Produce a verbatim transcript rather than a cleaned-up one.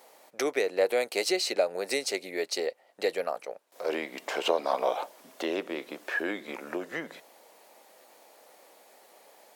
두베 레던 개제시라 원진 제기 외제 대전나종 어리기 최소나라 대비기 표기 루유기